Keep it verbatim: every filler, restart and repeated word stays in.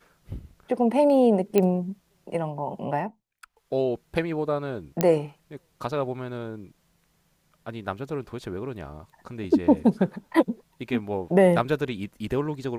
조금 페미 느낌 이런 건가요? 어, 페미보다는 네. 가사가 보면은 아니 남자들은 도대체 왜 그러냐. 근데 이제 이게 뭐 네. 남자들이 이, 이데올로기적으로